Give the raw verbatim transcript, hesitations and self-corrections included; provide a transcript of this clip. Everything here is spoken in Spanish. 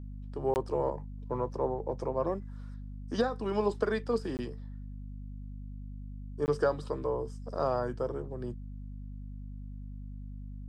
tuvo otro, con otro, otro varón. Y ya tuvimos los perritos y, y nos quedamos con dos. Ay, está re bonito.